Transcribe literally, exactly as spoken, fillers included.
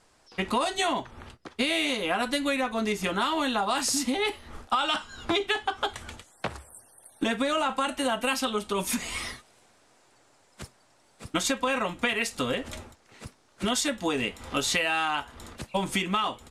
¿Qué coño? ¡Eh! Ahora tengo aire acondicionado en la base. ¡Hala! ¡Mira! Le pego la parte de atrás a los trofeos. No se puede romper esto, ¿eh? No se puede. O sea, confirmado.